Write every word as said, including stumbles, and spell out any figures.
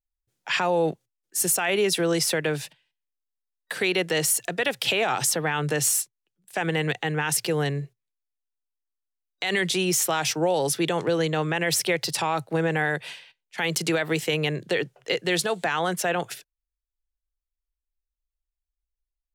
how society has really sort of created this, a bit of chaos around this feminine and masculine energy slash roles. We don't really know. Men are scared to talk. Women are trying to do everything. And there, there's no balance. I don't